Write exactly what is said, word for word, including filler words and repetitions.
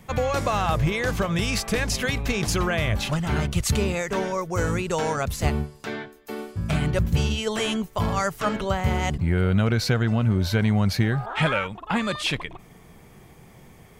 Boy Bob here from the East tenth Street Pizza Ranch. When I get scared or worried or upset and I'm feeling far from glad. You notice everyone who's anyone's here? Hello, I'm a chicken.